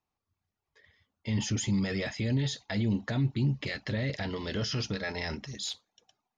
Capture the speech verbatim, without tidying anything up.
En sus inmediaciones hay un camping que atrae a numerosos veraneantes.